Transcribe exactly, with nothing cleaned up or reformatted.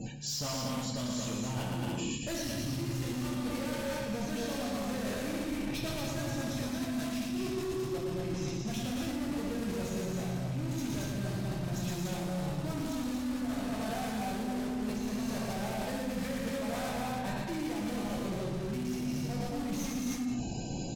circunstanciolados. Esse discípulo que você estava vendo estava sendo sancionado na atitude da polícia, mas também não podemos aceitar um cidadão nacional quando se não parar na rua, precisa parar, deve preparar aqui a nova polícia, a polícia.